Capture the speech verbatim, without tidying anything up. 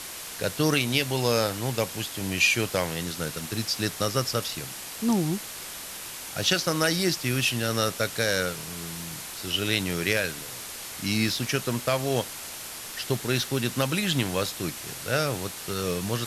которой не было, ну, допустим, еще там, я не знаю, там тридцать лет назад совсем. Ну. А сейчас она есть, и очень она такая, к сожалению, реальная. И с учетом того, что происходит на Ближнем Востоке, да, вот, может